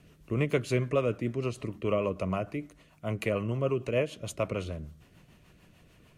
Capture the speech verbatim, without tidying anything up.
L'únic exemple de tipus estructural o temàtic en què el número tres està present.